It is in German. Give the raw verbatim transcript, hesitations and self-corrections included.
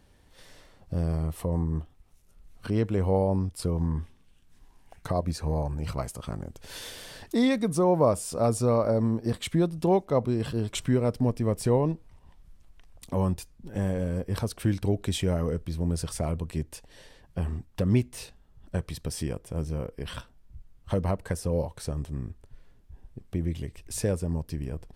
Äh, vom Rieblihorn zum Kabishorn, ich weiß doch auch nicht. Irgend sowas. Also ähm, ich spüre den Druck, aber ich, ich spüre auch die Motivation. Und äh, ich habe das Gefühl, Druck ist ja auch etwas, wo man sich selber gibt, ähm, damit etwas passiert. Also ich habe überhaupt keine Sorge, sondern ich bin wirklich sehr, sehr motiviert.